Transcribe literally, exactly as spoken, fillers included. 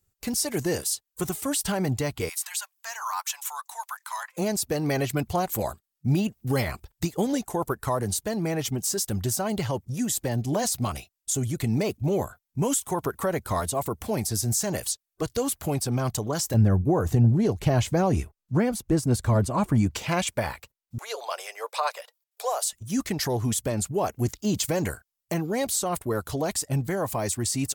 Consider this. For the first time in decades, there's a better option for a corporate card and spend management platform. Meet Ramp, the only corporate card and spend management system designed to help you spend less money so you can make more. Most corporate credit cards offer points as incentives, but those points amount to less than their worth in real cash value. Ramp's business cards offer you cash back, real money in your pocket. Plus, you control who spends what with each vendor. And Ramp software collects and verifies receipts